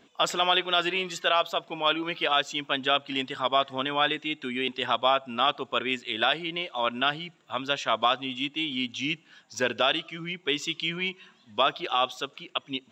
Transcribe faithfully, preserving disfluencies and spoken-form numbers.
अस्सलाम वालेकुम नाज़रीन, जिस तरह आप सबको मालूम है कि आज सीएम पंजाब के लिए इंतखाबात होने वाले थे, तो ये इंतखाबात ना तो परवेज़ इलाही ने और ना ही हमजा शहबाज ने जीते। ये जीत जरदारी की हुई, पैसे की हुई। बाकी आप सबकी अपनी